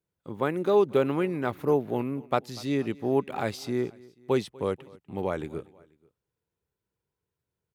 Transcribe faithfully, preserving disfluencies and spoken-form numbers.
وۄنۍ گوٚو، دۄنوٕنی نفرَو ووٚن پتہٕ زِ رپورٹ آسہِ پٔزۍ پٲٹھۍ مُبالغہٕ۔